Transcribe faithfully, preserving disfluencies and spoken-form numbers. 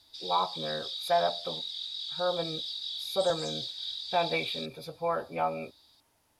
Lochner set up the Herman Suderman Foundation to support young